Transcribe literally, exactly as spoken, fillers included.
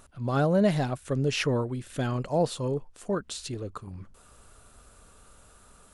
A mile and a half from the shore we found also Fort Steilacoom.